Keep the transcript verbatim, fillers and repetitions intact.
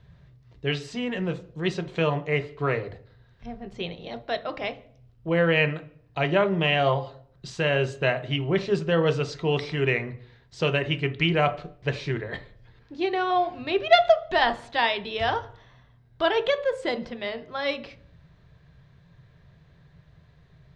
There's a scene in the recent film Eighth Grade. I haven't seen it yet, but okay. Wherein a young male says that he wishes there was a school shooting so that he could beat up the shooter. You know, maybe not the best idea, but I get the sentiment. Like,